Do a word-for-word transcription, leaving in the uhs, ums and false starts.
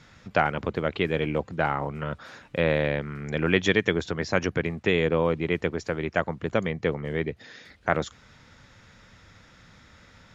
poteva chiedere il lockdown. Eh, lo leggerete questo messaggio per intero e direte questa verità completamente, come vede caro